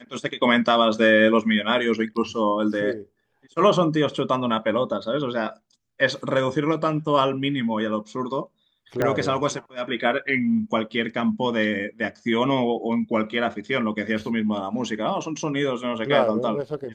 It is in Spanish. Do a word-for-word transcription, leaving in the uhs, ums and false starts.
Entonces, que comentabas de los millonarios o incluso el de... Sí, Solo son tíos chutando una pelota, ¿sabes? O sea, es reducirlo tanto al mínimo y al absurdo. Creo que es claro. algo que se puede aplicar en cualquier campo de, de acción o, o en cualquier afición. Lo que decías tú mismo de la música. Oh, son sonidos de no sé qué, tal, Claro, tal. eso que